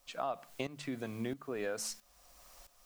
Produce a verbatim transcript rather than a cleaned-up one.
up into the nucleus